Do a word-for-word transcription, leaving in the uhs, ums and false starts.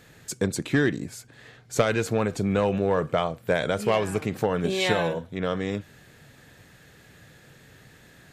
and securities. So I just wanted to know more about that. That's yeah. what I was looking for in this yeah. show. You know what I mean?